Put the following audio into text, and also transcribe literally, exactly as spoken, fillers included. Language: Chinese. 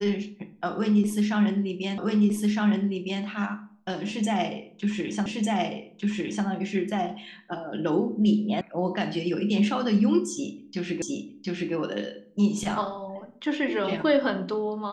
呃威尼斯商人里边，威尼斯商人里边他呃是在就是像是在就是相当于是在呃楼里面，我感觉有一点稍微的拥挤，就是就是给我的印象。哦，就是人会很多吗？